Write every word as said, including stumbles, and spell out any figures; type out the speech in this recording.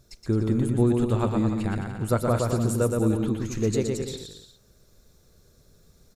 Gördüğümüz boyutu daha büyükken uzaklaştığımızda boyutu küçülecektir.